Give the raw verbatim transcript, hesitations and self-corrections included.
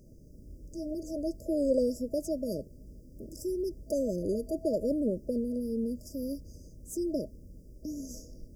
ยังไม่ทันได้คุยเลยเขาก็จะแบบเข้ามากอดแล้วก็บอกว่าหนูเป็นอะไรนะคะซึ่งแบบ